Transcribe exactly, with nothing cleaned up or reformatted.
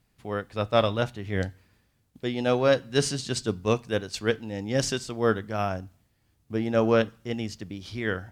for it because I thought I left it here. But you know what? This is just a book that it's written in. Yes, it's the Word of God. But you know what? It needs to be here